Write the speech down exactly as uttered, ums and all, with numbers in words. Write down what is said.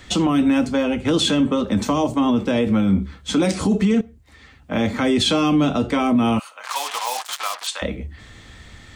Mastermind netwerk, heel simpel, in twaalf maanden tijd met een select groepje uh, ga je samen elkaar naar grote hoogtes laten stijgen.